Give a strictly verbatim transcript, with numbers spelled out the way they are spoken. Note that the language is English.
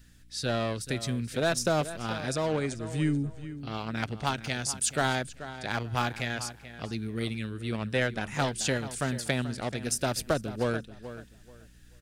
So stay tuned for that stuff. Uh, as always, review uh, on Apple Podcasts. Subscribe to Apple Podcasts. I'll leave you a rating and a review on there. That helps. Share it with friends, families, all that good stuff. Spread the word.